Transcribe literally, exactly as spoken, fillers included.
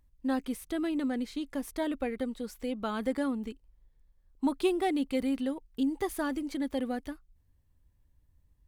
నాకిష్టమైన మనిషి కష్టాలు పడటం చూస్తే బాధగా ఉంది, ముఖ్యంగా నీ కెరీర్లో ఇంత సాధించిన తరువాత.